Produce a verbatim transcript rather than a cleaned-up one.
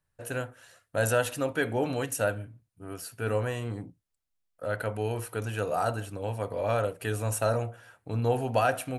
Mas eu acho que não pegou muito, sabe? O Super-Homem acabou ficando gelado de novo agora, porque eles lançaram o novo Batman